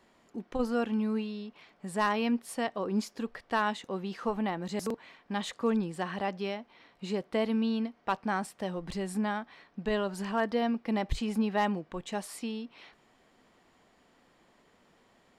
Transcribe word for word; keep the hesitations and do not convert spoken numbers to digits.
upozorňují zájemce o instruktáž o výchovném řezu na školní zahradě, že termín patnáctého března byl vzhledem k nepříznivému počasí